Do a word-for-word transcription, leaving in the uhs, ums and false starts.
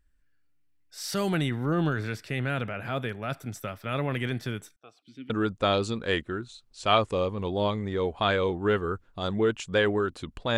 so many rumors just came out about how they left and stuff, and I don't want to get into the specific one hundred thousand acres south of and along the Ohio River on which they were to plant